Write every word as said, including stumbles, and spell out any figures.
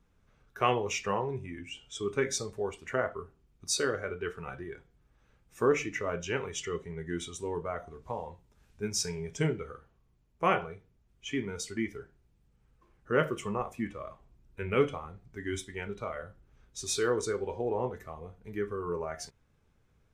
Kama was strong and huge, so it would take some force to trap her, but Sarah had a different idea. First she tried gently stroking the goose's lower back with her palm, then singing a tune to her. Finally, she administered ether. Her efforts were not futile. In no time, the goose began to tire, so Sarah was able to hold on to Kama and give her a relaxing.